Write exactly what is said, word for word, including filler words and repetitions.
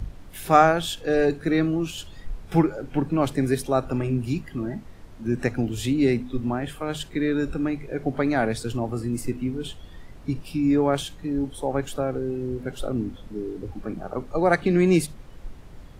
faz uh, queremos, por, porque nós temos este lado também geek, não é? De tecnologia e tudo mais, faz querer também acompanhar estas novas iniciativas e que eu acho que o pessoal vai gostar, vai gostar muito de, de acompanhar. Agora aqui no início